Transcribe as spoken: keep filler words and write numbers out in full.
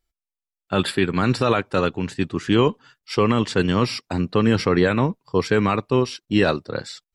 Els firmants de l'acta de constitució són els senyors Antonio Soriano, José Martos i altres.